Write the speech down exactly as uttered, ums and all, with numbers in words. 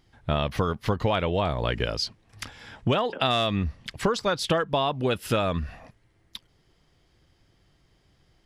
uh, for, for quite a while, I guess. Well, um, first let's start, Bob, with um,